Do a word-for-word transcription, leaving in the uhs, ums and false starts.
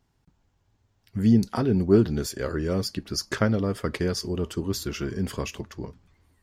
Wie in allen Wilderness Areas gibt es keinerlei Verkehrs- oder touristische Infrastruktur.